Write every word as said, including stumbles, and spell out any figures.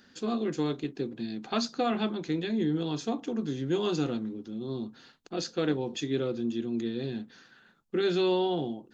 수학을 좋아했기 때문에 파스칼 하면 굉장히 유명한 수학적으로도 유명한 사람이거든. 파스칼의 법칙이라든지 이런 게. 그래서